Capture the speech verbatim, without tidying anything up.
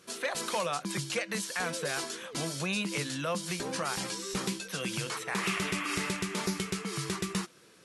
First caller to get this answer will win a lovely prize. Toyota.